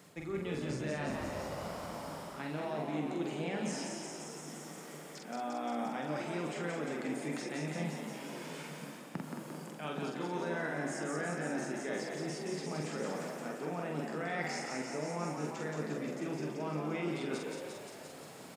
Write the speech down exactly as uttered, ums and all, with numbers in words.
The good news is that I know I'll be in good hands. Uh, I know Heal Trailer, they can fix anything. I'll just go there and surrender and I say, guys, please fix my trailer. I don't want any cracks. I don't want the trailer to be tilted one way. Just